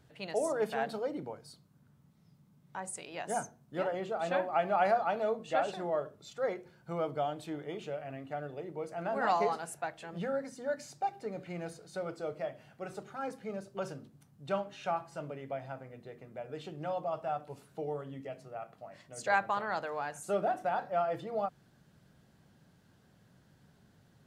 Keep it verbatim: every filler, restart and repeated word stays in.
penis. Or if you're into ladyboys. I see. Yes. Yeah. You go yeah. to Asia. I sure. know. I know. I, have, I know sure, guys sure. who are straight who have gone to Asia and encountered ladyboys, and that we're all case, on a spectrum. You're you're expecting a penis, so it's okay. But a surprise penis. Listen, don't shock somebody by having a dick in bed. They should know about that before you get to that point. No Strap on or otherwise. So that's that. Uh, if you want.